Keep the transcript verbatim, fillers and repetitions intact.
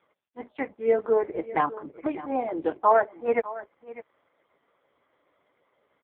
Mister Feelgood is now completely and authoritative.